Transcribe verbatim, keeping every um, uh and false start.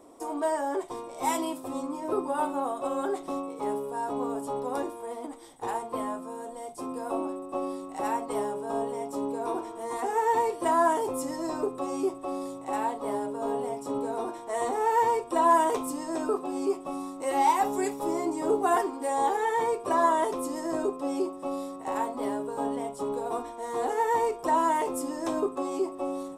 Man, anything you want. If I was your boyfriend, I'd never let you go. I'd never let you go. I'd like to be. I'd never let you go. I'd like to be everything you want. I'd like to be. I'd never let you go. I'd like to be.